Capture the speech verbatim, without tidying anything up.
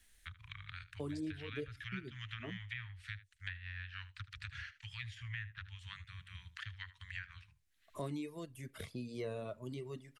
Au niveau des... Parce que là, tout le monde en envie, en fait. Mais genre, pour une semaine, tu as besoin de, de prévoir combien d'argent? Au niveau du prix, euh, au niveau du